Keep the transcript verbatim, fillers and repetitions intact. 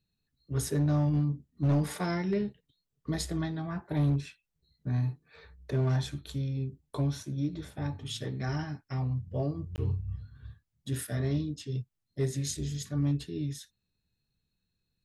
Você não, não falha, mas também não aprende, né? Então, eu acho que conseguir, de fato, chegar a um ponto diferente, existe justamente isso.